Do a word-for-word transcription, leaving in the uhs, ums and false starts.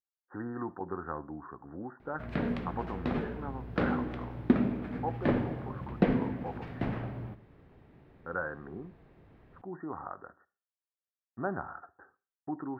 Chvíľu podržal dúšok v ústach a potom nesmelo prehltol. Opäť mu poškodilo ovocie. Rémy skúsil hádať. Menard, Putrus